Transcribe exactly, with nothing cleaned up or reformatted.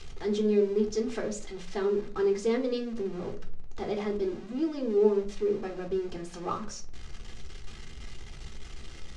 engineer leaped in first and found, on examining the rope, that it had been really worn through by rubbing against the rocks.